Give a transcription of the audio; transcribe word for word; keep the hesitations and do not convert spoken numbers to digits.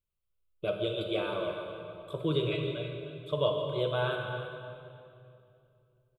แบบยังอีกยาวเขาพูดยังไงรู้ไหมเขาบอกพยาบาล